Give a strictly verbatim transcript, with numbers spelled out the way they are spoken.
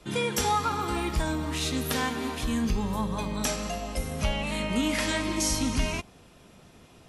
的花儿都是在骗我，你狠心